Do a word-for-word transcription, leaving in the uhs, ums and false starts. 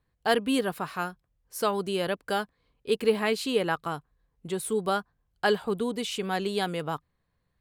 عربی رفحاء سعودی عرب کا ایک رہائشی علاقہ جو صوبہ الحدود الشمالیہ میں واقع